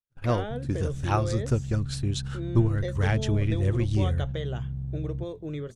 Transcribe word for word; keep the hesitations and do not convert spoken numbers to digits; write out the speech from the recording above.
help to the thousands of youngsters who are graduated every year. Un grupo